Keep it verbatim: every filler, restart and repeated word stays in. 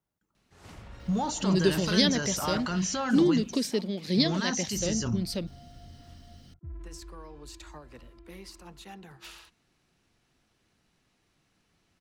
Nous ne devons rien à personne, nous ne concéderons rien à personne, nous ne sommes This girl was targeted based on gender.